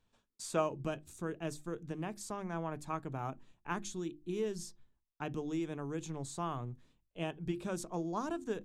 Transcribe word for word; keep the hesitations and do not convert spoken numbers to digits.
So, but for as for the next song that I want to talk about actually is, I believe, an original song. And because a lot of the